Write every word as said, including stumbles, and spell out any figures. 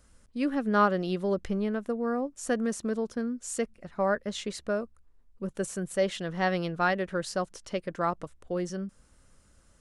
"You have not an evil opinion of the world?" said Miss Middleton, sick at heart as she spoke, with the sensation of having invited herself to take a drop of poison.